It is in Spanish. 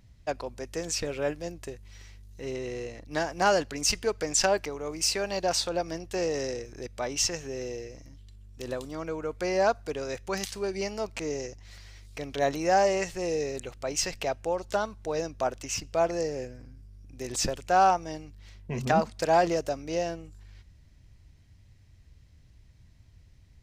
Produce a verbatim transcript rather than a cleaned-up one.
la competencia realmente. Eh, na- nada, al principio pensaba que Eurovisión era solamente de, de países de, de la Unión Europea, pero después estuve viendo que, que en realidad es de los países que aportan, pueden participar del del certamen. Está Ujú. Australia también.